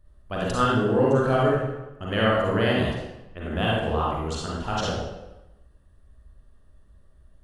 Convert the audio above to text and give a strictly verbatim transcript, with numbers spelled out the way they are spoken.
By the time the world recovered, America ran it, and the medical lobby was untouchable.